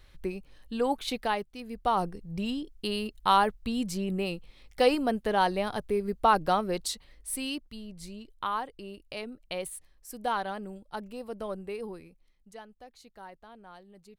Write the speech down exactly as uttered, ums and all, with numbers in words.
ਤੇ ਲੋਕ ਸ਼ਿਕਾਇਤ ਵਿਭਾਗ ਡੀ ਏ ਆਰ ਪੀ ਜੀ ਨੇ ਕਈ ਮੰਤਰਾਲਿਆਂ ਅਤੇ ਵਿਭਾਗਾਂ ਵਿੱਚ ਸੀ ਪੀ ਜੀ ਆਰ ਏ ਐੱਮ ਐੱਸ ਸੁਧਾਰਾਂ ਨੂੰ ਅੱਗੇ ਵਧਾਉਂਦੇ ਹੋਏ ਜਨਤਕ ਸ਼ਿਕਾਇਤਾਂ ਨਾਲ ਨਜਿੱਠਣ